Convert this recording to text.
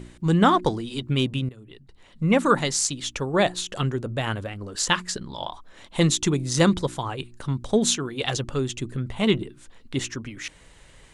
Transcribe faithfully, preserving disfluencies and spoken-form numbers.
Monopoly, it may be noted, never has ceased to rest under the ban of Anglo-Saxon law, hence to exemplify compulsory as opposed to competitive distribution.